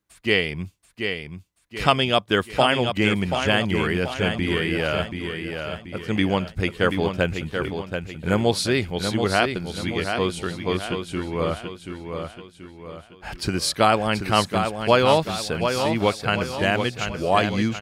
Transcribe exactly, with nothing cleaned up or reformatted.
game, game, game coming up. Their final up game their in final January. Game that's going to be a. Uh, be a uh, that's going to be one to pay careful attention. Careful attention. And then we'll see. We'll see what happens as we get closer and closer to uh, to uh, to the Skyline Conference playoffs and see what kind of damage Y U